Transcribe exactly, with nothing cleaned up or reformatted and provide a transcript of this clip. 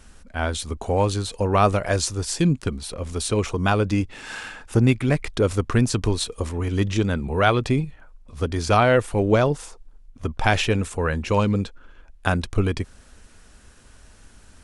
As the causes, or rather as the symptoms of the social malady, the neglect of the principles of religion and morality, the desire for wealth, the passion for enjoyment, and political